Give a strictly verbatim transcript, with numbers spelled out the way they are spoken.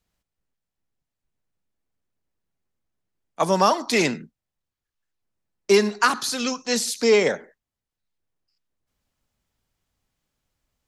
of a mountain in absolute despair.